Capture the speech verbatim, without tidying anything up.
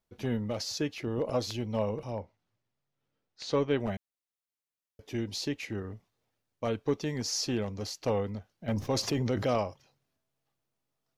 tomb as secure as you know how. So they went the tomb secure by putting a seal on the stone and posting the guard.